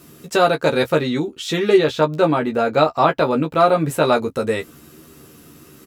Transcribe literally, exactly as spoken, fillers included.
ಮೇಲ್ವಿಚಾರಕ ರೆಫರಿಯು ಶಿಳ್ಳೆಯ ಶಬ್ದ ಮಾಡಿದಾಗ ಆಟವನ್ನು ಪ್ರಾರಂಭಿಸಲಾಗುತ್ತದೆ.